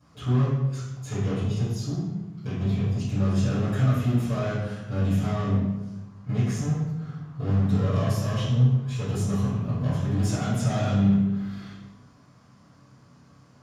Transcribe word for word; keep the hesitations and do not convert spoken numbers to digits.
Tour, das zählt, glaube ich, nicht dazu. Da bin ich mir jetzt nicht genau sicher. Also man kann auf jeden Fall äh, die Fahrer mixen und äh, austauschen. Ich glaube, das ist noch auf eine gewisse Anzahl an